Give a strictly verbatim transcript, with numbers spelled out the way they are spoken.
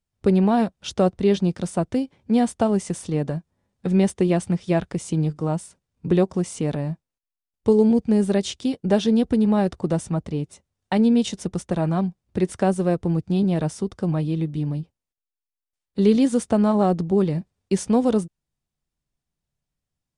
Понимаю, что от прежней красоты не осталось и следа. Вместо ясных ярко-синих глаз – блекло-серые. Полумутные зрачки даже не понимают, куда смотреть. Они мечутся по сторонам, предсказывая помутнение рассудка моей любимой. Лили застонала от боли и снова раз...